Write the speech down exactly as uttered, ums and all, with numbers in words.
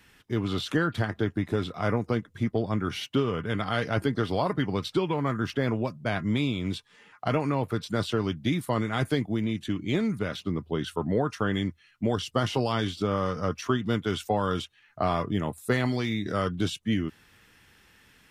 It was a scare tactic because I don't think people understood. And I, I think there's a lot of people that still don't understand what that means. I don't know if it's necessarily defunding. I think we need to invest in the police for more training, more specialized uh, uh, treatment as far as, uh, you know, family uh, dispute.